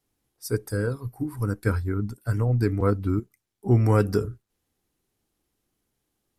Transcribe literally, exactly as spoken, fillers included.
Cette ère couvre la période allant des mois de au mois d'.